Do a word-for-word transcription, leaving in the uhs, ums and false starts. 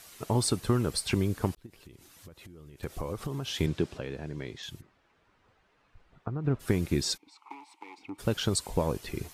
Also turn up streaming completely, but you will need a powerful machine to play the animation. Another thing is screen space reflections quality.